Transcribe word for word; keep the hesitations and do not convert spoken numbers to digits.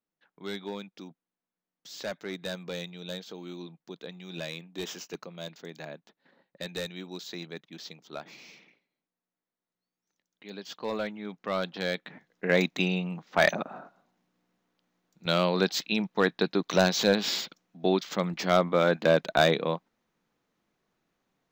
we're going to separate them by a new line. So we will put a new line. This is the command for that. And then we will save it using Flush. Okay, let's call our new project writing file. Now let's import the two classes, both from java dot i o.